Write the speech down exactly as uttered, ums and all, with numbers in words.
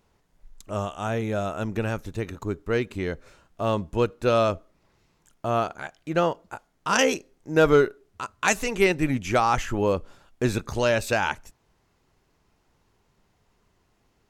uh, I uh, I'm gonna have to take a quick break here. Um, but uh, uh, you know, I never. I think Anthony Joshua is a class act.